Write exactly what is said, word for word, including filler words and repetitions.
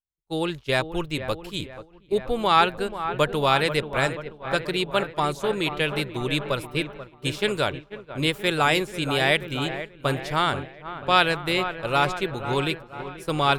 कोल जयपुर दी बक्खी उपमार्ग बटोआरे दे परैंत्त तकरीबन पंज सौ मीटर दी दूरी पर स्थित किशनगढ़, नेफेलाइन सिनियाइड दी पन्छान भारत दे राश्ट्री भूगोलिक स्मारकें